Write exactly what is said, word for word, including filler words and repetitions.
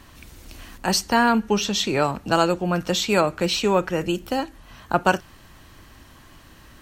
Estar en possessió de la documentació que així ho acredite a partir